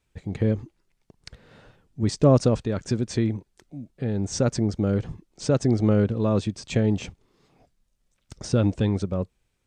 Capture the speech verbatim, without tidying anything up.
Clicking here. We start off the activity in settings mode. Settings mode allows you to change certain things about